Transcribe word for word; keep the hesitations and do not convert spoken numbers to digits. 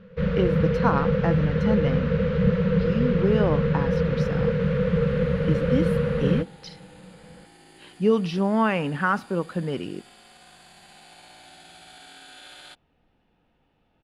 is the top as an attending, you will ask yourself, is this it? You'll join hospital committees